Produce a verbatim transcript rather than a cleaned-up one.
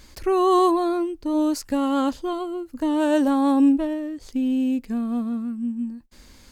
troant os gallaf gael ambell i gan.